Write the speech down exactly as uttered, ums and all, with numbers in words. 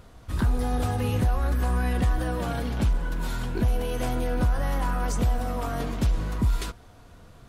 I'm gonna be the one for another one. Maybe then you'll know that I was never one.